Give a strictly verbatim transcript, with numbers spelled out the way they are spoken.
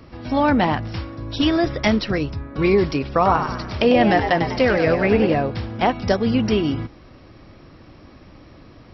floor mats, keyless entry, rear defrost, A M F M stereo radio, F W D,